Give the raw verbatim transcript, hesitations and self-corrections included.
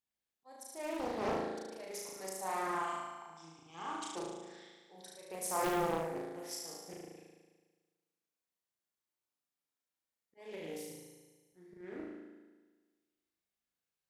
Pode ser, uhum. Queres começar a adivinhar? Tipo, ou tu quer pensar em uma profissão primeiro? Beleza. Uhum.